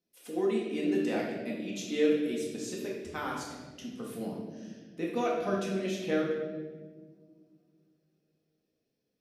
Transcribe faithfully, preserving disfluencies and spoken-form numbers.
forty in the deck and each give a specific task to perform. They've got cartoonish characters.